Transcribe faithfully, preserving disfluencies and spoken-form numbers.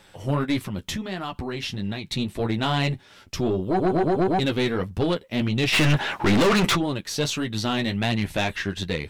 Hornady from a two-man operation in nineteen forty-nine to a world innovator of bullet, ammunition, reloading tool, and accessory design and manufacture today.